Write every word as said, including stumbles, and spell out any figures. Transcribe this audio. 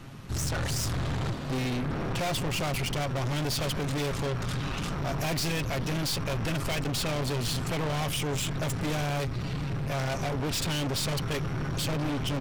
The task force officer stopped behind the suspect vehicle, uh, exited, identi identified themselves as federal officers, F B I, uh, at which time the suspect suddenly jumped